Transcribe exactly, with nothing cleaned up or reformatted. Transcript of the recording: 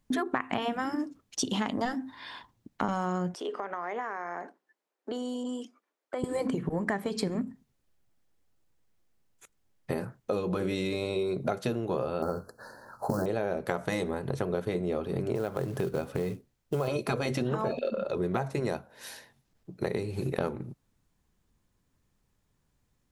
Trước bạn em á, chị Hạnh á, ờ, chị có nói là đi Tây Nguyên thì phải uống cà phê trứng. Thế à? Ừ, bởi vì đặc trưng của khu đấy là cà phê mà, đã trồng cà phê nhiều thì anh nghĩ là vẫn thử cà phê. Nhưng mà anh nghĩ cà phê trứng nó phải ở, Không, ở miền Bắc chứ nhở? Lại ở